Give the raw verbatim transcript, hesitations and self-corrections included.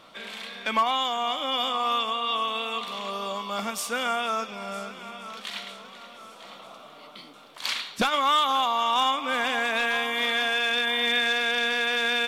امام حسن تمام